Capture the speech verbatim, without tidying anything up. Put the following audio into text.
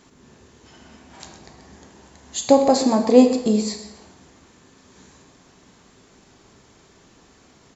что посмотреть из